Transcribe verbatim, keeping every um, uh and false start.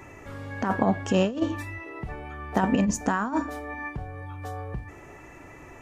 Tap OK, tap install.